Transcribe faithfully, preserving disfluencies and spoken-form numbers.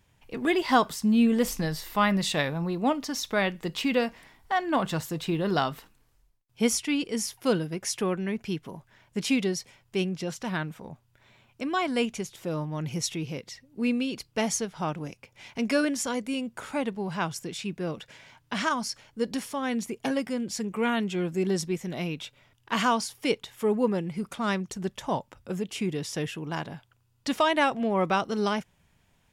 It really helps new listeners find the show, and we want to spread the Tudor, and not just the Tudor, love. History is full of extraordinary people, the Tudors being just a handful. In my latest film on History Hit, we meet Bess of Hardwick and go inside the incredible house that she built, a house that defines the elegance and grandeur of the Elizabethan age, a house fit for a woman who climbed to the top of the Tudor social ladder. To find out more about the life